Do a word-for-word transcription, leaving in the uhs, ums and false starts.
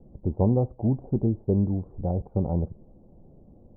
Besonders gut für dich, wenn du vielleicht schon ein